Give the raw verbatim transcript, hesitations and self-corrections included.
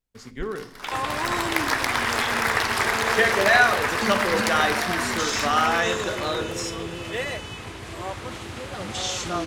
It's a guru. Check it out. It's a couple of guys who survived unseen.